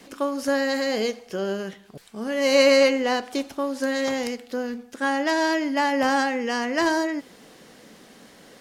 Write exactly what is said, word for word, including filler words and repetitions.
Rosette, olé la petite Rosette, tra la la la la la.